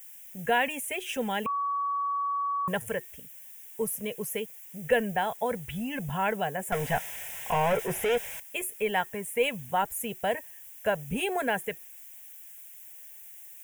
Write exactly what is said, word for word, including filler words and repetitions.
गाड़ी से शुमाली नफरत थी। उसने उसे गंदा और भीड़ भाड़ वाला समझा और उसे इस इलाके से वापसी पर कभी मुनासिब